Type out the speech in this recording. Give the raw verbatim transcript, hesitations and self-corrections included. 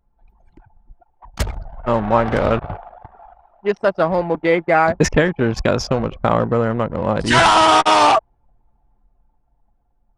Oh my god. You're such a homo gay guy. This character's got so much power, brother. I'm not gonna lie to you. Shut up!